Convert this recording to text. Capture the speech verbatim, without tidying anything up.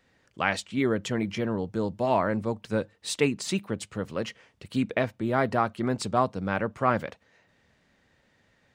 Last year, Attorney General Bill Barr invoked the state secrets privilege to keep F B I documents about the matter private.